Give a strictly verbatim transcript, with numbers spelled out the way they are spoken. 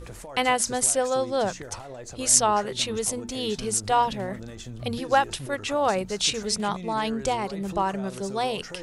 And as Messala looked, he saw that she was indeed his daughter, and he wept for joy that she was not lying dead in the bottom of the lake.